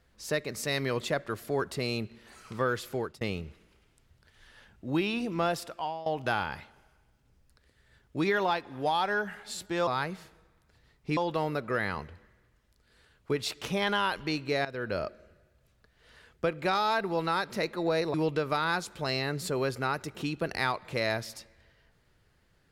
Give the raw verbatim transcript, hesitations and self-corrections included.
Second Samuel chapter fourteen, verse fourteen. We must all die. We are like water spilled life, healed on the ground, which cannot be gathered up. But God will not take away. He will devise plans so as not to keep an outcast